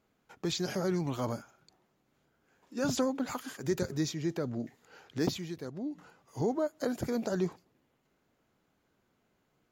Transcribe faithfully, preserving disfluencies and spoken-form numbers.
باش نحو عليهم الغباء. يصدعوا بالحقيقة دي, دي سوجي تابو. لي سوجي تابو هما أنا تكلمت عليهم.